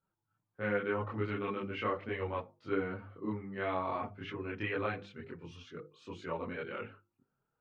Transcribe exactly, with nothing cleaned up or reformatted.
Det har kommit ut någon undersökning om att uh, unga personer delar inte så mycket på socia- sociala medier.